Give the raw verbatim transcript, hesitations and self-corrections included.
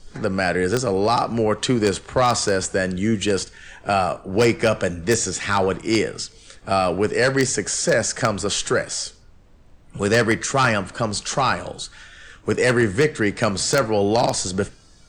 The matter is, there's a lot more to this process than you just uh, wake up and this is how it is. Uh, with every success comes a stress. With every triumph comes trials. With every victory comes several losses before